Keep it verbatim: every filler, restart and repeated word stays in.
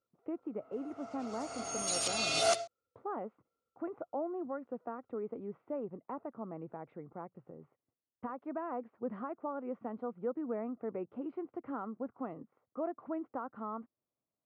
fifty to eighty percent less than similar brands. Plus, Quince only works with factories that use safe and ethical manufacturing practices. Pack your bags with high-quality essentials you'll be wearing for vacations to come with Quince. Go to quince dot com.